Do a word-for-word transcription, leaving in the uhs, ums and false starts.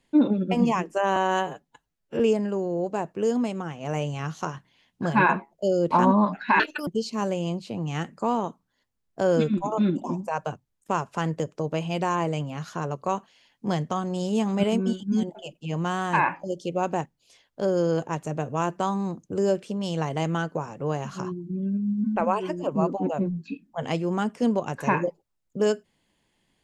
อืมอืมอืมยังอยากจะเรียนรู้แบบเรื่องใหม่ๆอะไรอย่างเงี้ยค่ะเหมือนค่ะแบบเอออ๋อถ้าค่ะที่ challenge อย่างเงี้ยก็เอออืมก็อืมอืมอยากจะแบบฝ่าฟันเติบโตไปให้ได้อะไรอย่างเงี้ยค่ะแล้วก็เหมือนตอนนี้ยังไม่ได้มีเงินเก็บเยอะมากค่ะก็เลยคิดว่าแบบเอออาจจะแบบว่าต้องเลือกที่มีรายได้มากกว่าด้วยอะอืค่ะมแต่ว่าถ้าเกิดอืมว่าโบแบบอืมอืมเหมือนอายุมากขึ้นโบอาจจะค่ะ เลือกเลือก